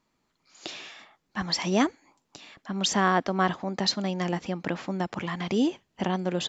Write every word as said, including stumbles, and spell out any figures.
Vamos allá. Vamos a tomar juntas una inhalación profunda por la nariz, cerrando los